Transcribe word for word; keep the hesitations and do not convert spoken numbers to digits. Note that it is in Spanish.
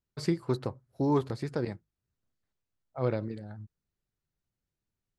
Sí, justo, justo, así está bien. Ahora, mira,